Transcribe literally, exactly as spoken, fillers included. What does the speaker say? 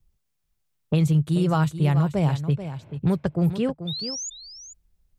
Ensin kiivaasti ja nopeasti, mutta kun kiu...